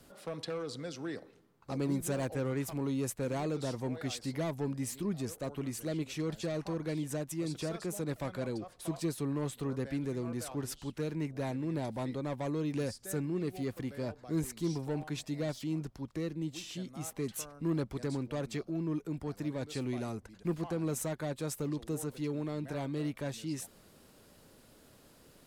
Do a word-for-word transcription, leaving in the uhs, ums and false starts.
Amenințarea terorismului este reală, dar vom câștiga, vom distruge statul islamic și orice altă organizație încearcă să ne facă rău. Succesul nostru depinde de un discurs puternic, de a nu ne abandona valorile, să nu ne fie frică. În schimb, vom câștiga fiind puternici și isteți. Nu ne putem întoarce unul împotriva celuilalt. Nu putem lăsa ca această luptă să fie una între America și